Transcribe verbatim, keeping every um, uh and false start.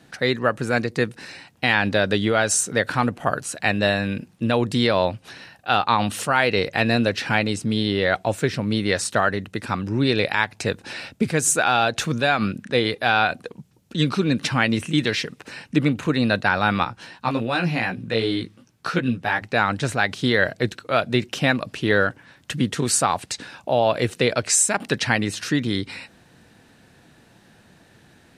trade representative and uh, the U S, their counterparts, and then no deal uh, on Friday. And then the Chinese media, official media, started to become really active because uh, to them, they uh, including the Chinese leadership, they've been put in a dilemma. On the one hand, they couldn't back down, just like here. It, uh, they can't appear to be too soft. Or if they accept the Chinese treaty,